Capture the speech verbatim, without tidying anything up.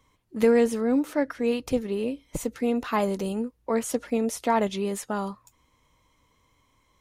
There is room for creativity, supreme piloting, or supreme strategy as well.